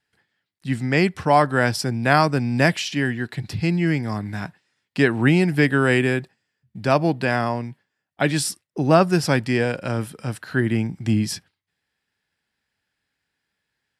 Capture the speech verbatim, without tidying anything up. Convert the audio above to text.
You've made progress, and now the next year you're continuing on that. Get reinvigorated, double down. I just love this idea of, of creating these